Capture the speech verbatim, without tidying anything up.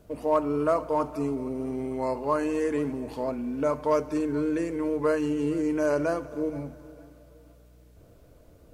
مخلقة وغير مخلقة لنبين لكم